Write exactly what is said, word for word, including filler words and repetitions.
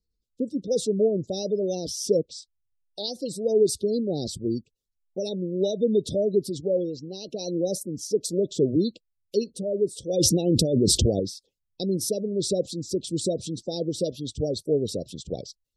fifty plus or more in five of the last six. Off his lowest game last week, but I'm loving the targets as well. He has not gotten less than six looks a week. Eight targets twice, nine targets twice. I mean, seven receptions, six receptions, five receptions twice, four receptions twice.